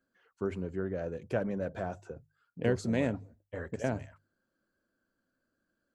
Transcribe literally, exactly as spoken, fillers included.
version of your guy that got me in that path to Eric's the man. Eric is yeah. the man.